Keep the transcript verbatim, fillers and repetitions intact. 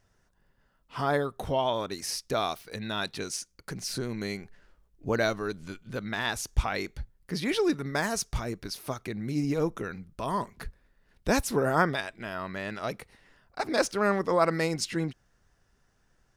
higher quality stuff and not just consuming whatever the, the mass pipe. Because usually the mass pipe is fucking mediocre and bunk. That's where I'm at now, man. Like, I've messed around with a lot of mainstream